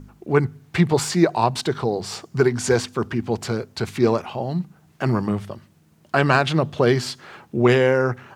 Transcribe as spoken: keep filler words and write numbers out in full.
when people see obstacles that exist for people to, to feel at home and remove them. I imagine a place where